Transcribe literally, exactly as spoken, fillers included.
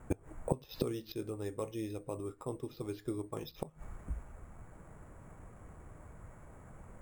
od stolicy do najbardziej zapadłych kątów sowieckiego państwa.